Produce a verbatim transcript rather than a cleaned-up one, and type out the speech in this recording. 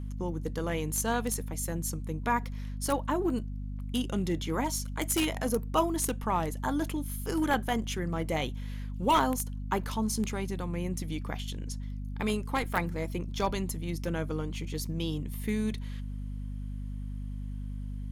with the delay in service if I send something back, so I wouldn't eat under duress. I'd see it as a bonus surprise, a little food adventure in my day, whilst I concentrated on my interview questions. I mean, quite frankly, I think job interviews done over lunch are just mean. Food